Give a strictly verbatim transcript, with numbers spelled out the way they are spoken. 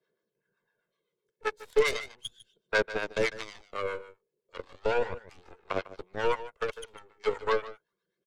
It seems that there may be a, a more, like the more personal your work